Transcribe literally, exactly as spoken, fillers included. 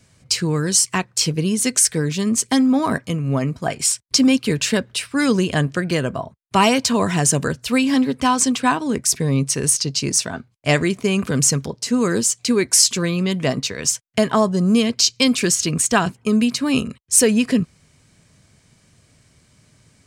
Tours, activities, excursions, and more in one place to make your trip truly unforgettable. Viator has over three hundred thousand travel experiences to choose from. Everything from simple tours to extreme adventures and all the niche, interesting stuff in between. So you can